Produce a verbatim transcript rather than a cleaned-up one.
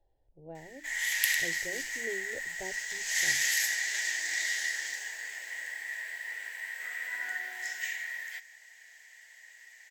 Well, I don't mean that you said.